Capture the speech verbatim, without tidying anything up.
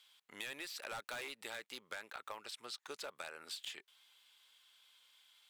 میٲنِس علاقائی دہاتی بیٚنٛک اکاونٹَس منٛز کۭژاہ بیلنس چھِ؟